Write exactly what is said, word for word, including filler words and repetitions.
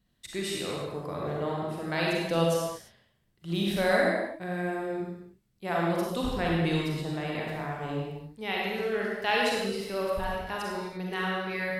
discussie over kon komen. En dan vermijd ik dat liever, um, ja, omdat het toch mijn beeld is en mijn ervaring. Ja, ik denk dat we er thuis ook niet zoveel over praten. Ik praat er met name meer